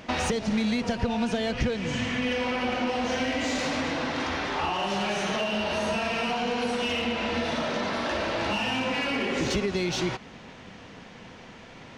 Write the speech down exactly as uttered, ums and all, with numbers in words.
Set milli takımımıza yakın. İkili değişik.